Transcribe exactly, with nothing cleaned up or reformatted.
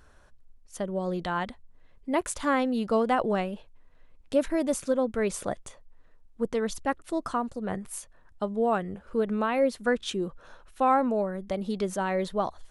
said Wali Dad. "Next time you go that way, give her this little bracelet, with the respectful compliments of one who admires virtue far more than he desires wealth."